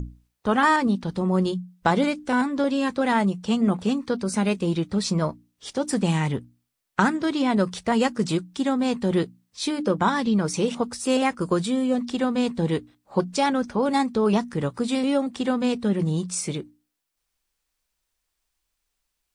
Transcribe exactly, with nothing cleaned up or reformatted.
トラーニと共に、バルレッタ・アンドリア・トラーニ県の県都とされている都市の一つである。アンドリアの北約 じゅっキロメートル、州都バーリの西北西約 ごじゅうよんキロメートル、ホッチャーの東南東約 ろくじゅうよんキロメートルに位置する。